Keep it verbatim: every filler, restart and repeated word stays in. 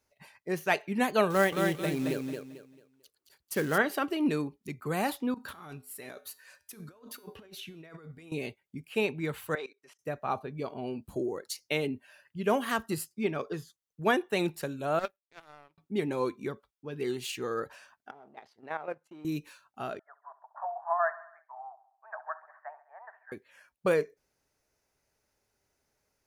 It's like you're not gonna learn anything new. To learn something new, to grasp new concepts, to go to a place you've never been, you can't be afraid to step off of your own porch. And you don't have to, you know, it's one thing to love, um, you know, your whether it's your um, nationality, uh, your cohort, people, you know, work in the same industry. But